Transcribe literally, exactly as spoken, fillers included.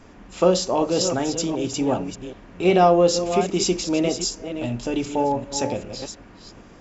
first August nineteen eighty-one, eight hours fifty-six minutes and thirty-four seconds.